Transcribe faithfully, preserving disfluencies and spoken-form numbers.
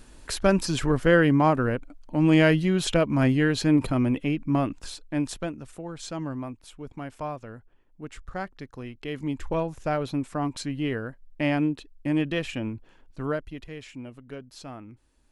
Expenses were very moderate, only I used up my year's income in eight months and spent the four summer months with my father, which practically gave me twelve thousand francs a year and, in addition, the reputation of a good son.